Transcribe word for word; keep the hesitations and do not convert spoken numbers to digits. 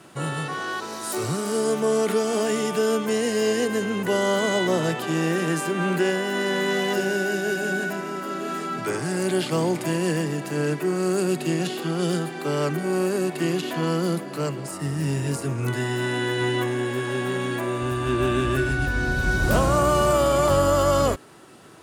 Зымырайды менің бала кезімде, бір жалт етіп өте шыққан, өте шыққан сезімде.